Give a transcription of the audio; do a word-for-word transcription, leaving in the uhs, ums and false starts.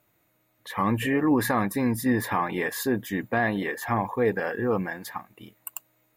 长居陆上竞技场也是举办演唱会的热门场地。